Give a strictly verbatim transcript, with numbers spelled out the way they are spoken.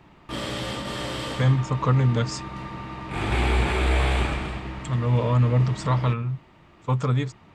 فاهم، بتفكرني بنفسي. اللي هو اه انا برضو بصراحة الفترة دي